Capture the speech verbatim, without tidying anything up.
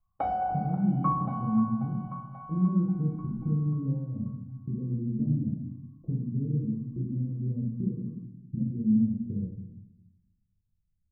Inyalo keto chenro loyo e lobo Uganda kuom bedo e geno dwe achiel ne dwe me achiel.